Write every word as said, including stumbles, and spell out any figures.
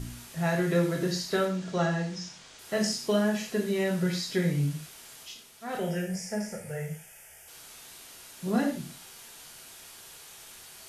pattered over the stone flags, and splashed in the amber stream. She prattled incessantly. What?